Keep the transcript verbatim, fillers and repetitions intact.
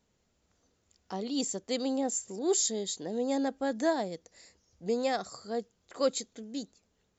алиса ты меня слушаешь на меня нападает меня хочет убить